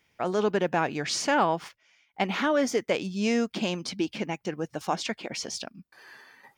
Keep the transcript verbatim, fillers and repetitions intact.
a little bit about yourself and how is it that you came to be connected with the foster care system?